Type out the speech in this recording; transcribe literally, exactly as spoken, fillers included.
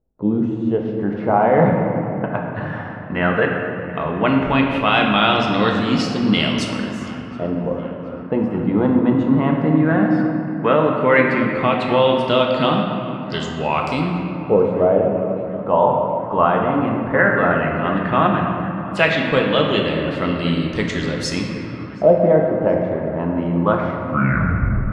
Gloucestershire. Nailed it. Uh, one point five miles northeast of Nailsworth. And what things to do in Minchinhampton, you ask? Well, according to Cotswolds dot com, there's walking, horse riding, golf, gliding, and paragliding on the common. It's actually quite lovely there from the pictures I've seen. I like the architecture and the lush